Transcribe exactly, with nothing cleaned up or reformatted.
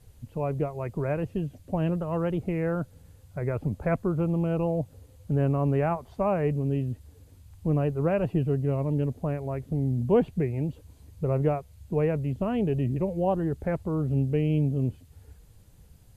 So I've got like radishes planted already here. I got some peppers in the middle, and then on the outside, when these, when I, the radishes are gone, I'm going to plant like some bush beans. But I've got, the way I've designed it is you don't water your peppers and beans and